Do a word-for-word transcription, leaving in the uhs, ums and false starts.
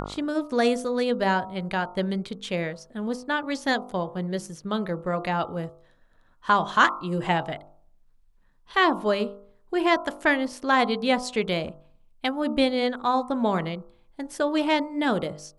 She moved lazily about and got them into chairs, and was not resentful when Missus Munger broke out with, "How hot you have it!" "Have we? We had the furnace lighted yesterday, and we've been in all the morning, and so we hadn't noticed.